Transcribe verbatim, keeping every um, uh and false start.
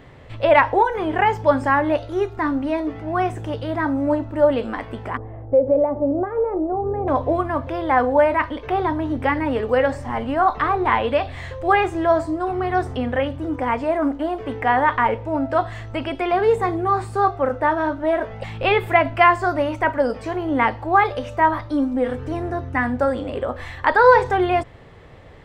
Era una irresponsable y también pues que era muy problemática. Desde la semana número uno que la güera, que la mexicana y el güero salió al aire, pues los números en rating cayeron en picada al punto de que Televisa no soportaba ver el fracaso de esta producción en la cual estaba invirtiendo tanto dinero. A todo esto les